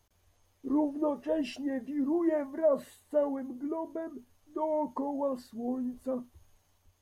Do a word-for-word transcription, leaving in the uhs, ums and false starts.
Równocześnie wiruje wraz z całym globem dookoła Słońca.